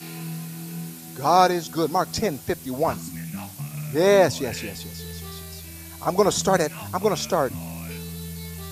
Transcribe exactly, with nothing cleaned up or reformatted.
God is good. Mark ten fifty-one. Yes, yes, yes, yes, yes, yes, yes. I'm going to start at, I'm going to start